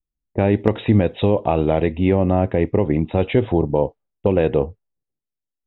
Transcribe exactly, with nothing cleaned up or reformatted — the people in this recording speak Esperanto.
kaj proksimeco al la regiona kaj provinca ĉefurbo, Toledo.